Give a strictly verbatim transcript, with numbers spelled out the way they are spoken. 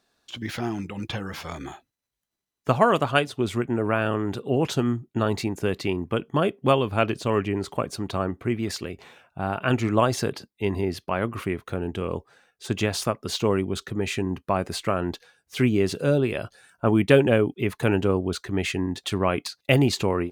to be found on terra firma. The Horror of the Heights was written around autumn nineteen thirteen, but might well have had its origins quite some time previously. Uh, Andrew Lycett, in his biography of Conan Doyle, suggests that the story was commissioned by the Strand three years earlier, and we don't know if Conan Doyle was commissioned to write any story